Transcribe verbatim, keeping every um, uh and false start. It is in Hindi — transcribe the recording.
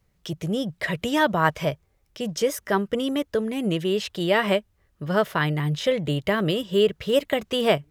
कितनी घटिया बात है कि जिस कंपनी में तुमने निवेश किया है वह फाइनेंशियल डेटा में हेर फेर करती है।